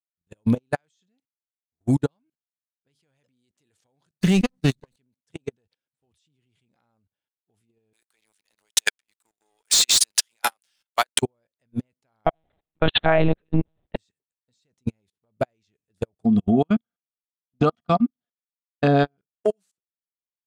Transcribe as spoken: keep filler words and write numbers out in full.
wel meeluisterde. Hoe dan? Weet je, heb je je telefoon getriggerd? Dus dat je hem triggerde, bijvoorbeeld Siri ging aan, of je, ik weet niet of je een Android hebt, je Google Assistant ging aan, waardoor Meta waarschijnlijk een, een setting heeft waarbij ze het wel konden horen. Dat kan. Uh, of